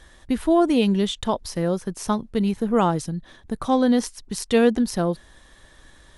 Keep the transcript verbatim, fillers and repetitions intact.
Before the English topsails had sunk beneath the horizon, the colonists bestirred themselves